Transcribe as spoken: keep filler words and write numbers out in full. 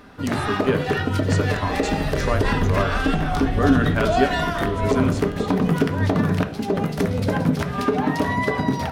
You forget, said Hans, a trifle dryly. Bernard has yet to prove his innocence.